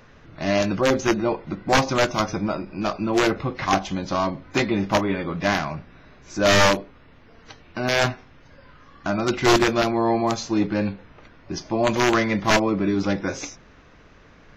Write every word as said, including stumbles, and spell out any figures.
And the Braves, said no, the Boston Red Sox have not, not, nowhere to put Kotchman, so I'm thinking he's probably going to go down. So, eh, another trade deadline, we're almost sleeping. His phones were ringing probably, but it was like this.